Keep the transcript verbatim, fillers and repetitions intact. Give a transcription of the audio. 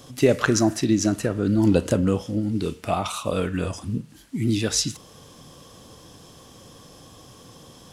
à présenter les intervenants de la table ronde par leur université.